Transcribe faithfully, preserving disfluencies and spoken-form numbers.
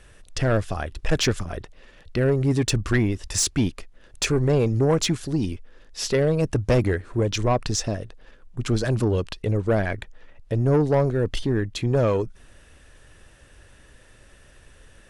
terrified, petrified, daring neither to breathe, to speak, to remain, nor to flee, staring at the beggar who had dropped his head, which was enveloped in a rag, and no longer appeared to know